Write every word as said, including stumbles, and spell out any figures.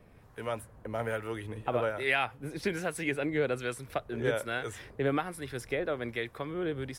Wir machen's, machen wir halt wirklich nicht. Aber, aber ja. ja, stimmt, das hat sich jetzt angehört, als wäre es ein, ein Witz, ja, ne? Nee, wir machen es nicht fürs Geld, aber wenn Geld kommen würde, würde ich